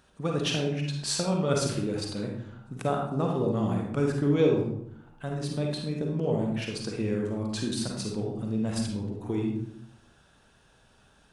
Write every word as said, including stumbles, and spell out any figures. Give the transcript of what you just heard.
The weather changed so immersively yesterday that Lovell and I both grew ill, and this makes me the more anxious to hear of our too sensible and inestimable Queen.